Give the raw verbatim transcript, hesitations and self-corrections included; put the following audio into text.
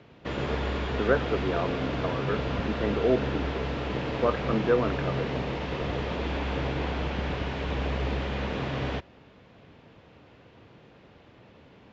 The rest of the album, however, contained old pieces, plucked from Dylan covers.